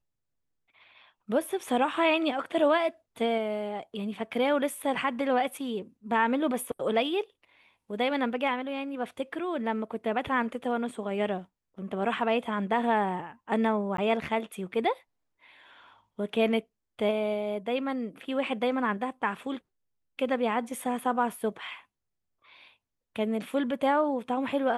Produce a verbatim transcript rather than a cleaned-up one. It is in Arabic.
بُص بصراحة يعني أكتر وقت آه، يعني فاكراه ولسه لحد دلوقتي باعمله بس قليل، ودايمًا لمّا باجي أعمله يعني بافتكره لمّا كنت بابات عند تيتة وأنا صغيرة، كنت باروح أبيت عندها أنا وعيال خالتي وكده، وكانت آه، دايمًا في واحد دايمًا عندها بتاع فول كده بيعدّي الساعة سبعة ص. كان الفول بتاعه طعمه حلو